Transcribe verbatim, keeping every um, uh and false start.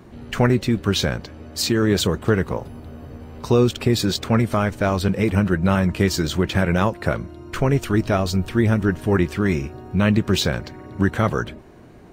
twenty-two percent, serious or critical. Closed cases twenty-five thousand eight hundred nine cases which had an outcome, twenty-three thousand three hundred forty-three, ninety percent, recovered.